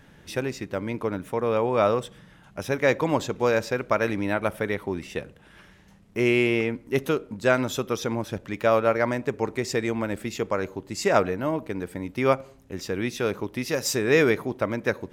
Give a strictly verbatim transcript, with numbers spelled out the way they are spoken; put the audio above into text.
y también con el Foro de Abogados acerca de cómo se puede hacer para eliminar la feria judicial. Eh, esto ya nosotros hemos explicado largamente por qué sería un beneficio para el justiciable, ¿no? Que en definitiva el servicio de justicia se debe justamente al justiciable.